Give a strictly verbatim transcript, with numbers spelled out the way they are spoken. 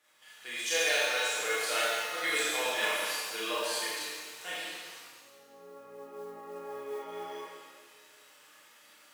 Please check out the rest of the website or give us a call in the office. We'd love to speak to you. Thank you.